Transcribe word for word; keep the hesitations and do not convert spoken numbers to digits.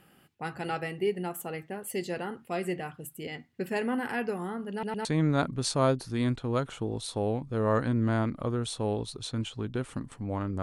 Bankanavendî di nav salekda sê caran faîzê daxistiye. Bi fermana Erdogan di nav seem that besides the intellectual soul, there are in man other souls essentially different from one another.